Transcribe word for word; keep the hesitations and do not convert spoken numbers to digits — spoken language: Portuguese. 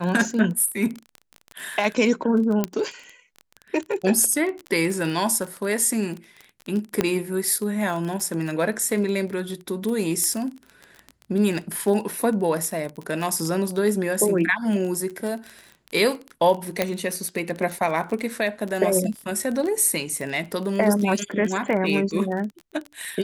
Então, assim, Sim, é aquele conjunto. com certeza. Nossa, foi assim, incrível e surreal. Nossa, menina, agora que você me lembrou de tudo isso. Menina, foi, foi boa essa época. Nossa, os anos dois mil assim, Foi. pra música. Eu, óbvio que a gente é suspeita pra falar, porque foi a época da nossa É, infância e adolescência, né? Todo mundo é, tem nós um crescemos, apego. né?